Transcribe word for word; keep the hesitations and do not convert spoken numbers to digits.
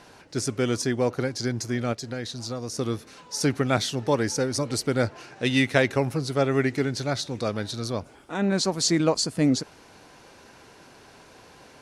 disability well connected into the United Nations and other sort of supranational bodies. So it's not just been a, a U K conference, we've had a really good international dimension as well. And there's obviously lots of things